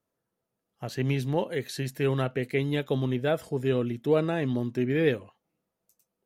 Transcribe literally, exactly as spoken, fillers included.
Asimismo, existe una pequeña comunidad judeo-lituana en Montevideo.